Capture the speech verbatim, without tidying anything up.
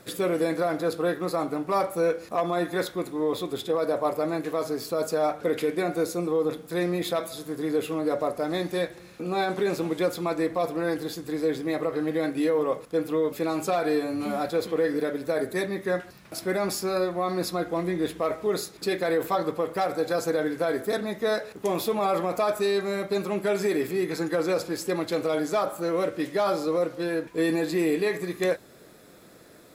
Stările de intrare în acest proiect nu s-a întâmplat, a mai crescut cu o sută și ceva de apartamente față de situația precedentă, sunt trei mii șapte sute treizeci și unu de apartamente. Noi am prins în buget suma de patru milioane trei sute treizeci de mii, aproape milion de euro pentru finanțare în acest proiect de reabilitare termică. Sperăm să oamenii să mai convingă și parcurs. Cei care fac după carte această reabilitare termică consumă la jumătate pentru încălzire, fie că se încălzesc pe sistemul centralizat, ori pe gaz, ori pe energie electrică.